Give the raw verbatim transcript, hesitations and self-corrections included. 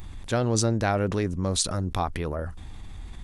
John was undoubtedly the most unpopular.